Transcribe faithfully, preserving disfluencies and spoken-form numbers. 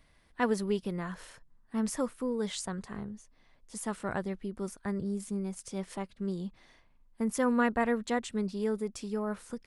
I was weak enough. I am so foolish sometimes to suffer other people's uneasiness to affect me, and so my better judgment yielded to your affliction.